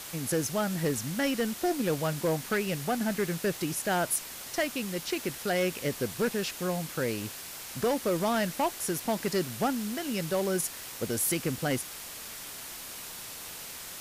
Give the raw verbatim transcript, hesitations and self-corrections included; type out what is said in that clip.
As won his maiden Formula One Grand Prix in one hundred fifty starts, taking the checkered flag at the British Grand Prix. Golfer Ryan Fox has pocketed one million dollars with a second place